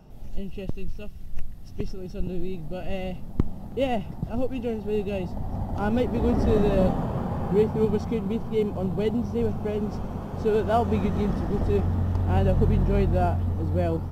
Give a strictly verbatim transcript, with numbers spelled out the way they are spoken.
interesting stuff. It's basically Sunday week, but uh, yeah, I hope you enjoy this video, guys. I might be going to the Raith Rovers Craigieburn game on Wednesday with friends, so that'll be a good game to go to, and I hope you enjoyed that as well.